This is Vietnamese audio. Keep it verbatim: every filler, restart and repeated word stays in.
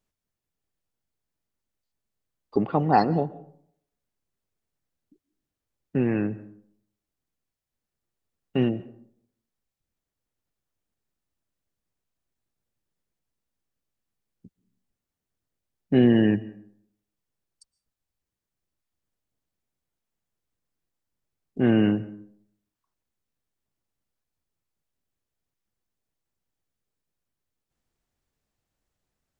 Cũng không hẳn hả? Ừ. Ừ. Ừ. Ừ.